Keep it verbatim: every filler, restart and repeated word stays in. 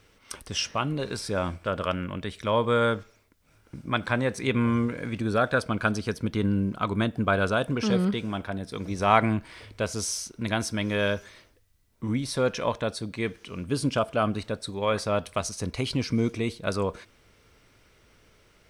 Das Spannende ist ja daran, und ich glaube, man kann jetzt eben, wie du gesagt hast, man kann sich jetzt mit den Argumenten beider Seiten beschäftigen. Mhm. Man kann jetzt irgendwie sagen, dass es eine ganze Menge Research auch dazu gibt und Wissenschaftler haben sich dazu geäußert, was ist denn technisch möglich? Also